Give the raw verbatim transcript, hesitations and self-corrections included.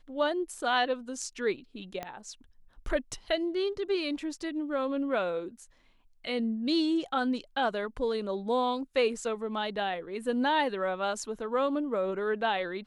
one side of the street," he gasped, "pretending to be interested in Roman roads, and me on the other pulling a long face over my diaries, and neither of us with a Roman road or a diary